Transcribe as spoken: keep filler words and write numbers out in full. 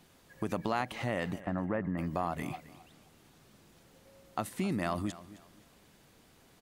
with a black head and a reddening body. A female whose